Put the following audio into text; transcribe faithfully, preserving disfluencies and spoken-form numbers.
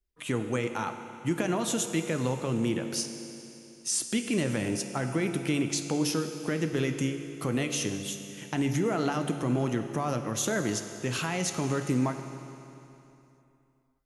your way up. You can also speak at local meetups. Speaking events are great to gain exposure, credibility, connections, and if you're allowed to promote your product or service, the highest converting market